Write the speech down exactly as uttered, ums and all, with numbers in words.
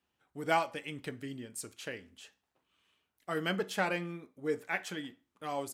without the inconvenience of change. I remember chatting with, actually, I was